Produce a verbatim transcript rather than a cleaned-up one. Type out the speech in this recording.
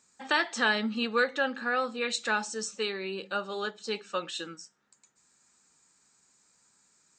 At that time, he worked on Karl Weierstrass's theory of elliptic functions.